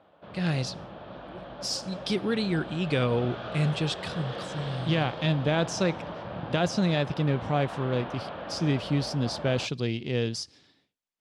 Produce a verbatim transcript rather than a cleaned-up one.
Guys, get rid of your ego and just come clean. Yeah, and that's like, that's something I think, you know, probably for like the city of Houston especially is